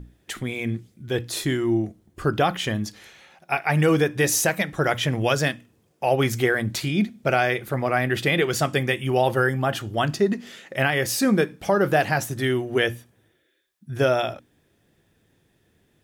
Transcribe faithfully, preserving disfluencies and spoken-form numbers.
between the two productions. I, I know that this second production wasn't always guaranteed, but I, from what I understand, it was something that you all very much wanted. And I assume that part of that has to do with the